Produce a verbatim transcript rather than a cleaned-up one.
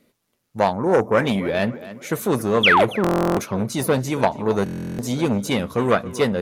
网络管理员是负责维护成计算机网络的计算机硬件和软件的